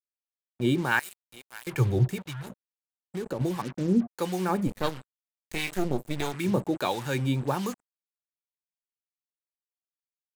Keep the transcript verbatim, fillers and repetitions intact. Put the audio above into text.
Nghĩ mãi, nghĩ mãi rồi ngủ thiếp đi mất. Nếu cậu muốn hỏi tớ, có muốn nói gì không? Thì thư một video bí mật của cậu hơi nghiêng quá mức.